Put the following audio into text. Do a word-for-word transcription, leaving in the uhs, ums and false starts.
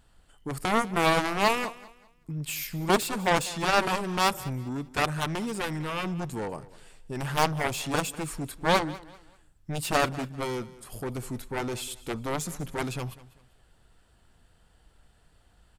گفتم مارادونا شورش حاشیه علیه متن بود، در همه زمینه‌ها هم بود واقعا. یعنی هم حاشیه‌اش تو فوتبال میچربید به خود فوتبالش، درست فوتبالش هم